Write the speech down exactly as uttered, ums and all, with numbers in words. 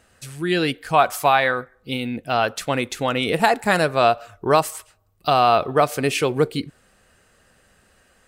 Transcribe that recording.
really caught fire in uh, twenty twenty. It had kind of a rough, uh, rough initial rookie